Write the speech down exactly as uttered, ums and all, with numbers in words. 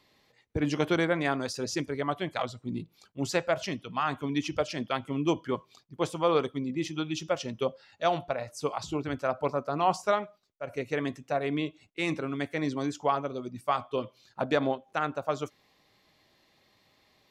per il giocatore iraniano essere sempre chiamato in causa, quindi un sei per cento, ma anche un dieci per cento, anche un doppio di questo valore, quindi dieci dodici per cento, è un prezzo assolutamente alla portata nostra, perché chiaramente Taremi entra in un meccanismo di squadra dove di fatto abbiamo tanta fase